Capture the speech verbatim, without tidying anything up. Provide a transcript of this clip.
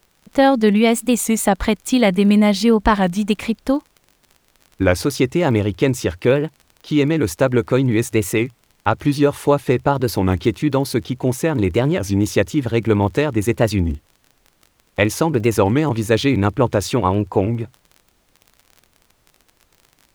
De l'U S D C s'apprête-t-il à déménager au paradis des cryptos? La société américaine Circle, qui émet le stablecoin U S D C, a plusieurs fois fait part de son inquiétude en ce qui concerne les dernières initiatives réglementaires des États-Unis. Elle semble désormais envisager une implantation à Hong Kong.